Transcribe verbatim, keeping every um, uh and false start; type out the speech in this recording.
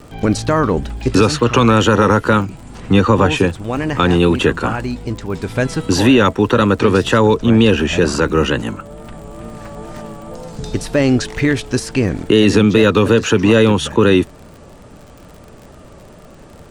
Zasłaczona żararaka nie chowa się ani nie ucieka. Zwija półtorametrowe ciało i mierzy się z zagrożeniem. Jej zęby jadowe przebijają skórę i